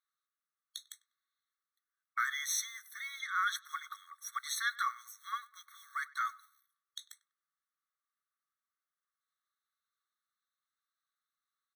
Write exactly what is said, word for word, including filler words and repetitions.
I see three large polygons for the center of one purple rectangle.